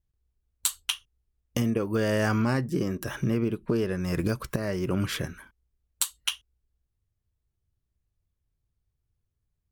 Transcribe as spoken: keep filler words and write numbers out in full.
Endogoya ya magenta n'ebirikwera neruga kutayaayira omushana.